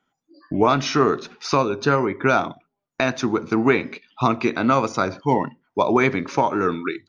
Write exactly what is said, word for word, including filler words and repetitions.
One-shirt solitary clown enter the ring honking an oversized horn while waving forlornly.